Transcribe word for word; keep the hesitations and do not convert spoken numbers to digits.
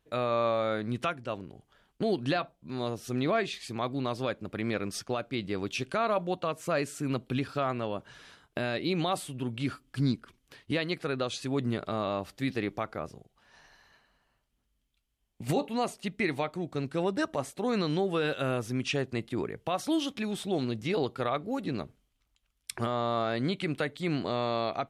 э, не так давно. Ну, для сомневающихся могу назвать, например, «Энциклопедия ВЧК», работа отца и сына Плеханова, э, и массу других книг. Я некоторые даже сегодня э, в Твиттере показывал. Вот у нас теперь вокруг эн ка вэ дэ построена новая э, замечательная теория. Послужит ли условно дело Карагодина э, неким таким э,